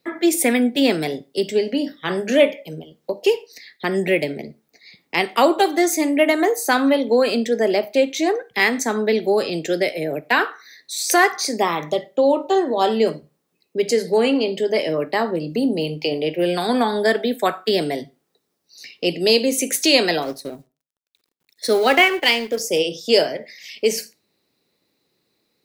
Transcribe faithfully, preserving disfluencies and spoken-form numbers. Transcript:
not be seventy milliliters, it will be one hundred milliliters, okay, one hundred milliliters. And out of this one hundred milliliters, some will go into the left atrium and some will go into the aorta, such that the total volume which is going into the aorta will be maintained. It will no longer be forty milliliters. It may be sixty milliliters also. So what I am trying to say here is